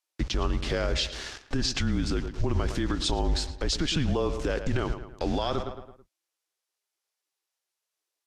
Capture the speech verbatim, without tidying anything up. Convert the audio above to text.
Johnny Cash. This, Drew, is a, one of my favorite songs. I especially love that, you know, a lot of